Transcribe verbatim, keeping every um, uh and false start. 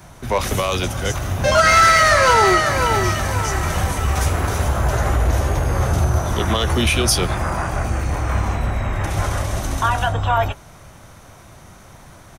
Op achterbaan zitten, gek. Moet maar een goede shield zetten. I'm not the target.